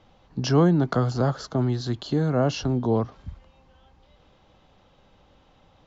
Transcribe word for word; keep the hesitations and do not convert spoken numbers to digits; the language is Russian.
джой на казахском языке russian гор